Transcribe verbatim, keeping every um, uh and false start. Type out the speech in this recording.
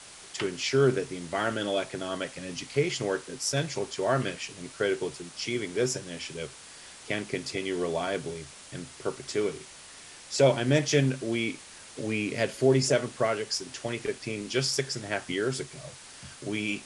to ensure that the environmental, economic, and education work that's central to our mission and critical to achieving this initiative can continue reliably in perpetuity. So I mentioned we we had forty-seven projects in twenty fifteen, just six and a half years ago. We